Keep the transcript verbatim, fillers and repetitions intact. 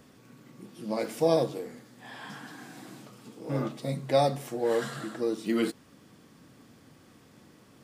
He was my father. Well, thank God for it, because he was